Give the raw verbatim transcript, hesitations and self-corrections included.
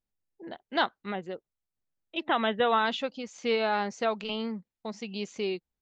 Nã não, mas eu então, mas eu acho que se a se alguém conseguisse